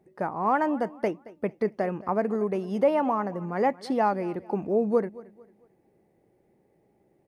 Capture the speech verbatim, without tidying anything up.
ஆனந்தத்தை பெற்றுத்தரும். அவர்களுடைய இதயமானது மலர்ச்சியாக இருக்கும். ஒவ்வொரு